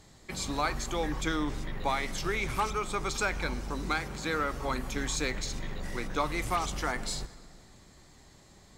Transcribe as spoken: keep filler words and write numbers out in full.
It's Lightstorm two by three hundredths of a second from Mach zero point two six with Doggy Fast Tracks.